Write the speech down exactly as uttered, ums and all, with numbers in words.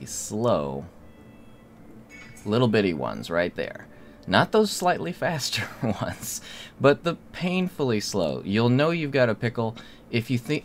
slow little bitty ones right there. Not those slightly faster ones, but the painfully slow. You'll know you've got a pickle if you think